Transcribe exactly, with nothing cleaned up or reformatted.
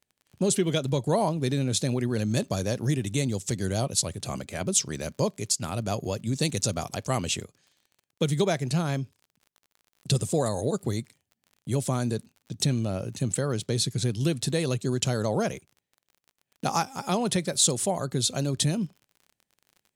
Most people got the book wrong. They didn't understand what he really meant by that. Read it again. You'll figure it out. It's like Atomic Habits. Read that book. It's not about what you think it's about. I promise you. But if you go back in time to the four-hour work week, you'll find that the Tim uh, Tim Ferriss basically said, live today like you're retired already. Now, I, I only take that so far because I know Tim.